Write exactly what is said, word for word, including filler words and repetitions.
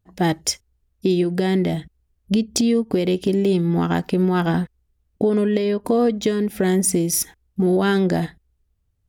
pat i Uganda gitiyo kwede ki lim mwaka ki mwaka kun oleo ko John Francis Muwanga